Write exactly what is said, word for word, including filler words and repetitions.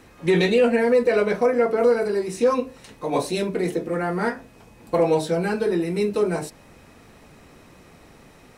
Bienvenidos nuevamente a lo mejor y lo peor de la televisión. Como siempre, este programa promocionando el elemento nacional.